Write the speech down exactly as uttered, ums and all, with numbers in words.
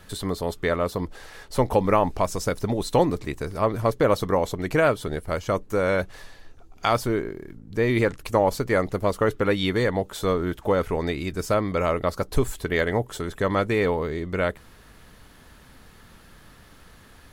som en sån spelare som, som kommer att anpassa sig efter motståndet lite. Han, han spelar så bra som det krävs ungefär. Så att eh, alltså, det är ju helt knasigt egentligen, för han ska ju spela J V M också, utgår jag från, i, i december här. En ganska tuff turnering också. Vi ska ha med det och i beräkning.